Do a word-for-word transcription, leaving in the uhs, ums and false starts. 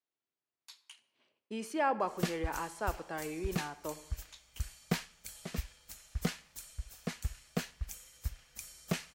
Isii agbakwunyere asaa pụtara iri na atọ.